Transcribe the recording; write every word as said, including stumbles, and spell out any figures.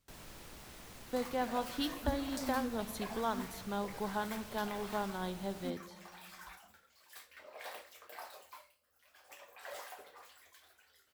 Fe gafodd hithau i dangos i blant mewn gwahanol ganolfannau hefyd.